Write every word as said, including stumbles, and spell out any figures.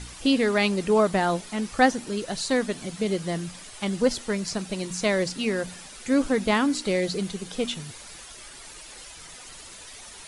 Peter rang the doorbell, and presently a servant admitted them, and whispering something in Sarah's ear, drew her downstairs into the kitchen.